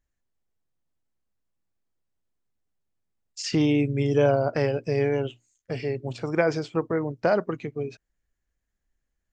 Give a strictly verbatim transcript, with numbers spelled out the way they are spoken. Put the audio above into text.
Sí, mira, eh, Ever, eh, muchas gracias por preguntar, porque pues